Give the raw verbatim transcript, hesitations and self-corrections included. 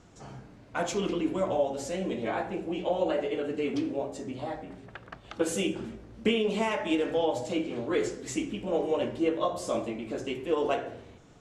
I truly believe we're all the same in here. I think we all, at the end of the day, we want to be happy. But see, being happy, it involves taking risks. You see, people don't want to give up something because they feel like